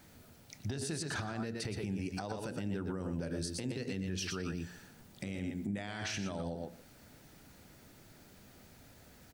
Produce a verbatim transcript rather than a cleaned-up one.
This is kind of taking the elephant in the room that is in the industry and national